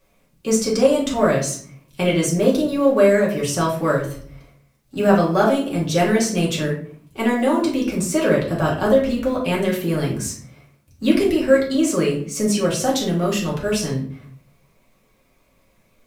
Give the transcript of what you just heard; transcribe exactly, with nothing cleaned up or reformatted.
is today in Taurus, and it is making you aware of your self-worth. You have a loving and generous nature and are known to be considerate about other people and their feelings. You can be hurt easily since you are such an emotional person.